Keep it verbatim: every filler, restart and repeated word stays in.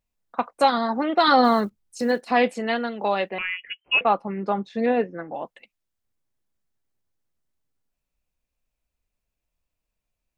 각자 혼자 지내, 잘 지내는 거에 대해가 점점 중요해지는 것 같아.